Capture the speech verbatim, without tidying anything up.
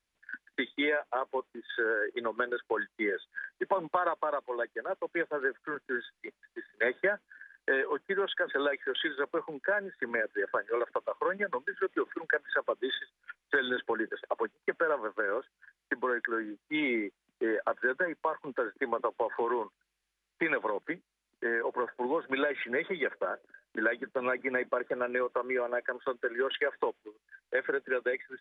στοιχεία από τις ε, Ηνωμένες Πολιτείες. Υπάρχουν πάρα, πάρα πολλά κενά, τα οποία θα δευκρινούν στη, στη συνέχεια. Ε, ο κύριος Κασελάκης και ο ΣΥΡΙΖΑ που έχουν κάνει σημαία διαφάνεια όλα αυτά τα χρόνια, νομίζω ότι οφείλουν κάποιες απαντήσεις στους Έλληνες πολίτες. Από εκεί και πέρα, βεβαίως, στην προεκλογική ε, ατζέντα υπάρχουν τα ζητήματα που αφορούν την Ευρώπη. Ε, ο Πρωθυπουργός μιλάει συνέχεια για αυτά. Μιλάει για την ανάγκη να υπάρχει ένα νέο ταμείο ανάκαμψης, να τελειώσει αυτό που έφερε τριάντα έξι